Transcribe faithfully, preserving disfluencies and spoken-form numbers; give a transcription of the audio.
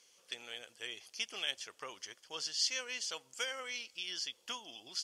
in the Keto Nature project was a series of very easy tools